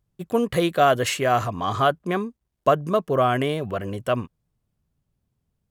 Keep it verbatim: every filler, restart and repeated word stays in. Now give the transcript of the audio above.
वैकुण्ठैकादश्याः माहात्म्यं पद्मपुराणे वर्णितम्।